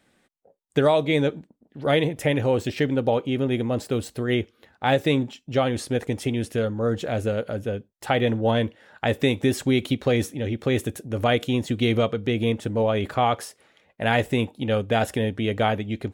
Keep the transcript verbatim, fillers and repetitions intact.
they're all getting the Ryan Tannehill is distributing the ball evenly amongst those three. I think Jonnu Smith continues to emerge as a as a tight end one. I think this week he plays, you know, he plays the, the Vikings, who gave up a big game to Mo Ali Cox, and I think, you know, that's going to be a guy that you can